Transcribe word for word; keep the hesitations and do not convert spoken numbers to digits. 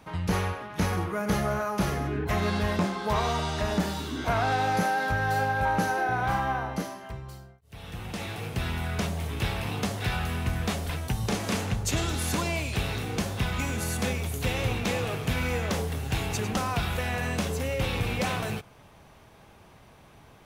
You can run around any man you want, and I too sweet, you sweet thing, you appeal to my vanity. I'm an